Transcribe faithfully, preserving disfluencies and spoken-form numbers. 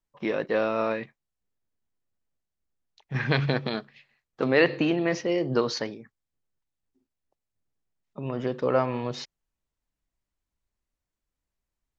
किया जाए। तो मेरे तीन में से दो सही है। अब मुझे थोड़ा मुस